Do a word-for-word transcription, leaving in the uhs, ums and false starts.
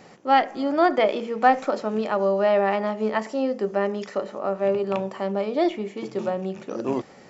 But you know that if you buy clothes from me I will wear right and I've been asking you to buy me clothes for a very long time but you just refuse to buy me clothes.